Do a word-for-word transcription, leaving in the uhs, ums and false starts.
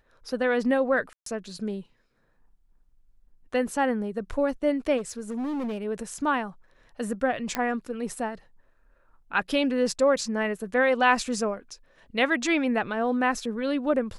so there was no work for such as me. Then suddenly the poor thin face was illuminated with a smile, as the Breton triumphantly said, "I came to this door tonight as the very last resort, never dreaming that my old master really would employ